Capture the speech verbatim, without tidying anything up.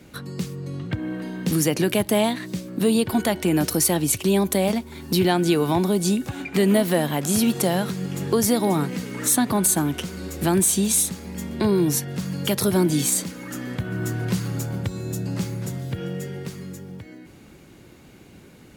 Vous êtes locataire ? Veuillez contacter notre service clientèle du lundi au vendredi de neuf heures à dix-huit heures au zéro un cinquante-cinq vingt-six onze quatre-vingt-dix.